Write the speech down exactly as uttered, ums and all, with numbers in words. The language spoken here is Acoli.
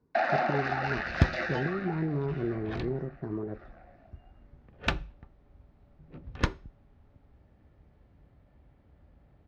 Laco man ma onongo mito camo